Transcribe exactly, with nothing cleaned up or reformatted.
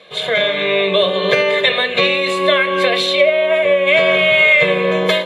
Tremble and my knees start to shake.